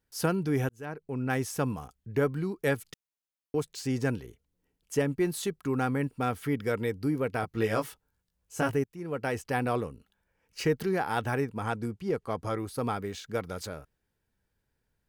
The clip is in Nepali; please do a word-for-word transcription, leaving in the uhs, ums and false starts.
सन् दुई हजार उन्नाइससम्म डब्ल्युएफटी पोस्टसिजनले च्याम्पियनसिप टुर्नामेन्टमा फिड गर्ने दुईवटा प्लेअफ साथै तिनवटा स्ट्यान्डअलोन, क्षेत्रीय आधारित महाद्वीपीय कपहरू समावेश गर्दछ।